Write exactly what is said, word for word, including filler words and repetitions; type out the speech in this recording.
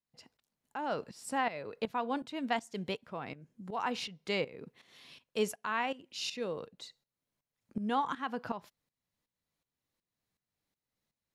Oh, so if I want to invest in Bitcoin, what I should do is I should not have a coffee